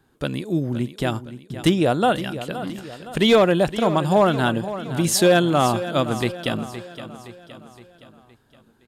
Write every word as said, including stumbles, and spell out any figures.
i olika delar egentligen. För det gör det lättare om man har den här visuella överblicken.